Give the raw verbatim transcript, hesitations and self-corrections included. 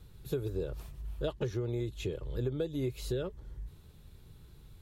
Tebda aqjun yečča, lmal yeksa.